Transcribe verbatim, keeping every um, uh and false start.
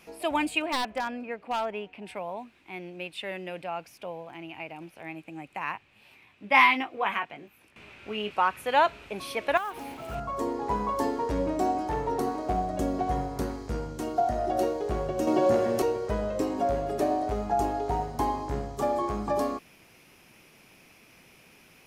So once you have done your quality control and made sure no dog stole any items or anything like that, then what happens? We box it up and ship it off.